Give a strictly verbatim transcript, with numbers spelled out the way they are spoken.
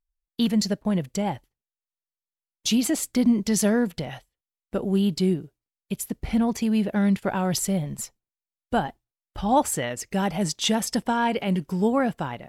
even to the point of death. Jesus didn't deserve death, but we do. It's the penalty we've earned for our sins. But Paul says God has justified and glorified